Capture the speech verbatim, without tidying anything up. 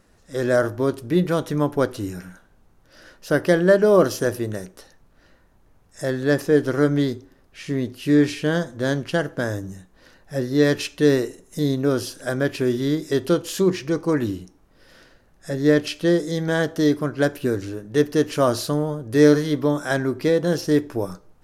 eller bot bin gentiment poitir. Sa kelledor safinet. Elle l'a fait remi suis tieushin d'un charpagne. Elle y a acheté inos à matcheuilly et toute souche de colis. Elle y a acheté imenté contre la pioche, des petites chansons, des ribons à nouquet dans ses poids.